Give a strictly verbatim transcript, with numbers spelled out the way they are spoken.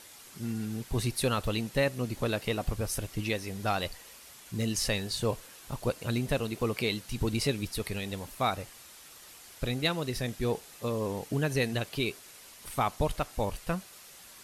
mh, posizionato all'interno di quella che è la propria strategia aziendale, nel senso all'interno di quello che è il tipo di servizio che noi andiamo a fare. Prendiamo ad esempio uh, un'azienda che fa porta a porta